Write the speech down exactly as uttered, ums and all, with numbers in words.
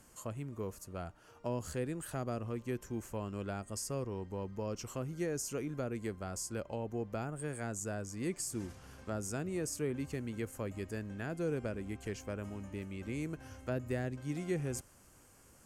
خواهیم گفت و آخرین خبرهای طوفان الاقصی رو با باجخواهی اسرائیل برای وصل آب و برق غزه از یک سو و زنی اسرائیلی که میگه فایده نداره برای کشورمون بمیریم و درگیری حزب